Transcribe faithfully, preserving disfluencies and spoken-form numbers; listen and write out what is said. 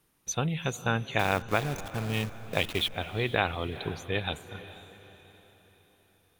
کسانی هستند که اول از همه در کشورهای در حال توسعه هستند.